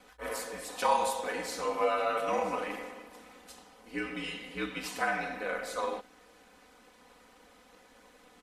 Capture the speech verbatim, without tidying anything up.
it's, it's Charles' place, so uh, normally he'll be, he'll be standing there, so